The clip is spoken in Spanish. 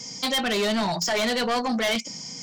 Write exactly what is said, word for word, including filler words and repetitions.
pero yo no, sabiendo que puedo comprar este